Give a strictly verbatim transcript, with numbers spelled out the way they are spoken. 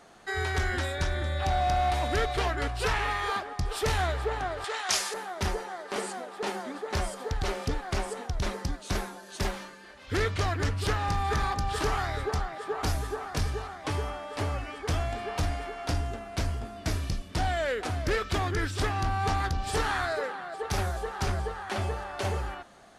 Oh, here comes the champ, champ, champ, champ. Here comes the champ, champ. Hey, here comes the champ, champ.